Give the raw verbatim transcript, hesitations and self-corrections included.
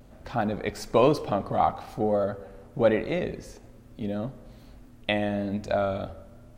kind of expose punk rock for what it is, you know? And uh,